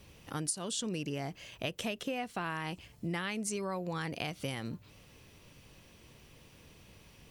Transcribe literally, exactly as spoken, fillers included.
on social media at K K F I nine oh one F M.